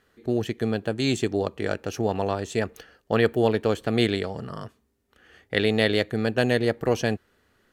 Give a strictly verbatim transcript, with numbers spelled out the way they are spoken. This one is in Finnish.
kuusikymmentäviisivuotiaita suomalaisia on jo puolitoista miljoonaa, eli neljäkymmentäneljä prosenttia.